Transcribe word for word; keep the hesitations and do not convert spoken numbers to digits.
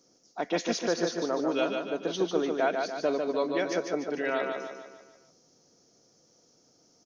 Aquesta espècie és coneguda de tres localitats de la Colòmbia septentrional.